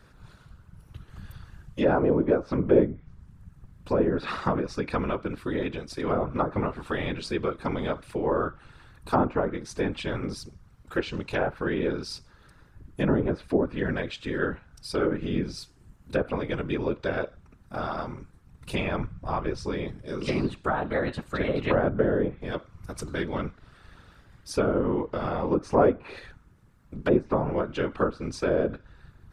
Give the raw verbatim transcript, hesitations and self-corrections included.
Yeah, I mean, we've got some big players obviously coming up in free agency. Well, not coming up for free agency, but coming up for contract extensions. Christian McCaffrey is entering his fourth year next year, so he's definitely going to be looked at. Um, Cam, obviously, is James Bradbury's a free James agent. Bradbury, yep, that's a big one. So, uh, looks like, based on what Joe Person said,